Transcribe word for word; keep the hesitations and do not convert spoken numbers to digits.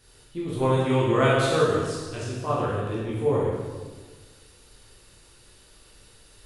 He was one of the old Moran servants, as his father had been before him.